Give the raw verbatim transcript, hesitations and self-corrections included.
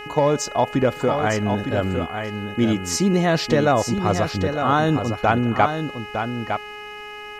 Calls auch wieder für einen ähm, ein, Medizinhersteller, auch ein paar Sachen mit Aalen und dann gab und dann gab